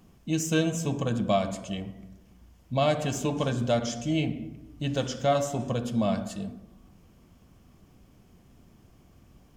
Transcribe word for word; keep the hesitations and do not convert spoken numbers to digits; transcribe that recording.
і син супроть батьки, маті супроть дочки, і дочка супроть маті.